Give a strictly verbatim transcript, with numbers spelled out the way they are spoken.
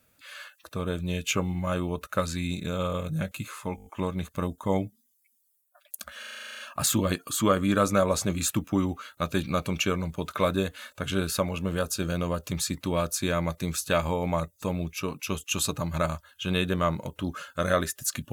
ktoré v niečom majú odkazy nejakých folklórnych prvkov. A sú aj, sú aj výrazné a vlastne vystupujú na, tej, na tom čiernom podklade, takže sa môžeme viacej venovať tým situáciám a tým vzťahom a tomu, čo, čo, čo sa tam hrá. Že nejde mám o tú realistický